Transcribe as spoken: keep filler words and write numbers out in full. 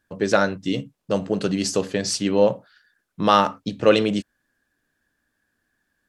pesanti da un punto di vista offensivo, ma i problemi di